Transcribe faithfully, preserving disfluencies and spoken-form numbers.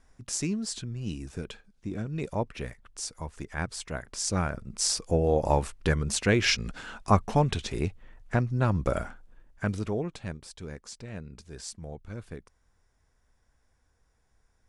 It seems to me that the only objects of the abstract science or of demonstration are quantity and number, and that all attempts to extend this more perfect